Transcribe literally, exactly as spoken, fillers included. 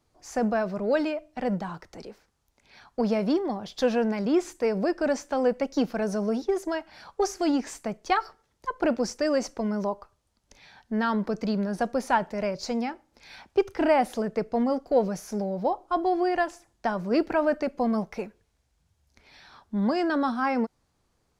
себе в ролі редакторів. Уявімо, що журналісти використали такі фразеологізми у своїх статтях та припустились помилок. Нам потрібно записати речення, підкреслити помилкове слово або вираз та виправити помилки. Ми намагаємося